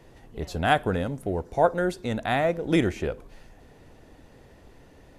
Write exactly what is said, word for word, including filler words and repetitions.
It's an acronym for Partners in Ag Leadership.